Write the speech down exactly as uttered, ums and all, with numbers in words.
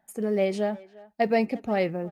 dalla lescha ei bein capeivel.